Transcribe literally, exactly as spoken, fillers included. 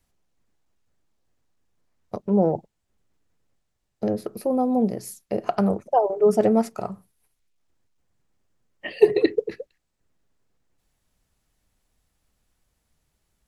あもう、えそ、そんなもんです。え、あの、普段運動されますか？